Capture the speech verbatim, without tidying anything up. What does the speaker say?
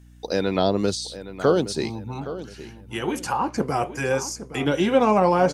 and anonymous, and anonymous currency. Mm-hmm. currency. Yeah, we've talked about we've this. Talked about you know, even on our last